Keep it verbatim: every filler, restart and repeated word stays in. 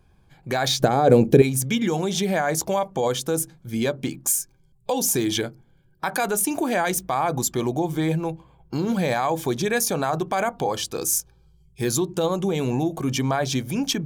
Gastaram três bilhões de reais com apostas via Pix. Ou seja, a cada cinco reais pagos pelo governo, um real foi direcionado para apostas, resultando em um lucro de mais de vinte